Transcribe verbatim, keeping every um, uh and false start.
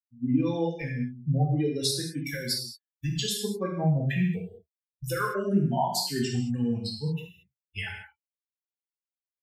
real and more realistic because they just look like normal people. They're only monsters when no one's looking. Yeah.